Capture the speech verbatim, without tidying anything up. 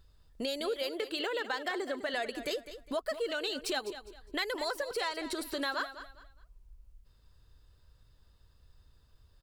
నేను రెండు కిలోల బంగాళదుంపలు అడిగితే ఒక కిలోనే ఇచ్చావు. నన్ను మోసం చేయాలని చూస్తున్నావా?